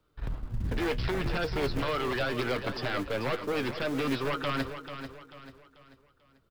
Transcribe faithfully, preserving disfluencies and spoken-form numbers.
To do a true test of this motor, we gotta give it up to temp, and luckily the temp dude is working on it.